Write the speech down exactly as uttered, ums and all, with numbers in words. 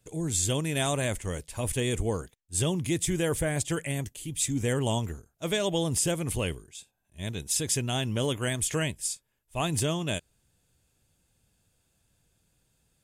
or zoning out after a tough day at work, Zone gets you there faster and keeps you there longer. Available in seven flavors and in six and nine milligram strengths. Find Zone at